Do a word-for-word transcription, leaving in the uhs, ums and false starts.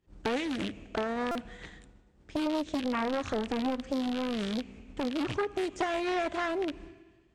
เอ้ยเออพี่ไม่คิดนะว่าเขาจะเลือกพี่ง่ายแต่พี่โคตรดีใจเลยอะทัน